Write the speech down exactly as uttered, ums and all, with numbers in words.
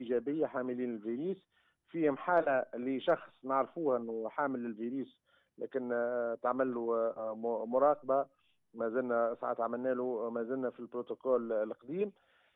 ايجابيه حاملين الفيروس، فيهم حاله لشخص نعرفوه انه حامل الفيروس لكن تعمل له مراقبه، ما زلنا ساعات عملنا له ما زلنا في البروتوكول القديم.